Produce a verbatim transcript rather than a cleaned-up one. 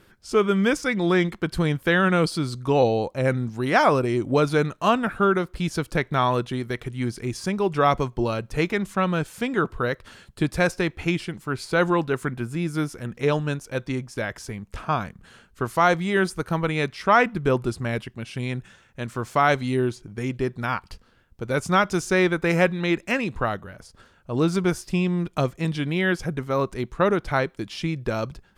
So the missing link between Theranos' goal and reality was an unheard of piece of technology that could use a single drop of blood taken from a finger prick to test a patient for several different diseases and ailments at the exact same time. For five years, the company had tried to build this magic machine, and for five years, they did not. But that's not to say that they hadn't made any progress. Elizabeth's team of engineers had developed a prototype that she dubbed